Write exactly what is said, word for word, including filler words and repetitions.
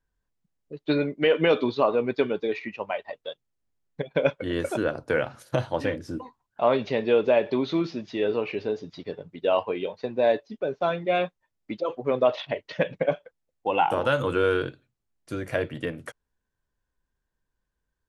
就是没有没有读书好，就没就没有这个需求买一台灯。也是啊，对啦，好像也是。然后以前就在读书时期的时候，学生时期可能比较会用，现在基本上应该比较不会用到台灯了。我啦，对啊，但我觉得就是开笔电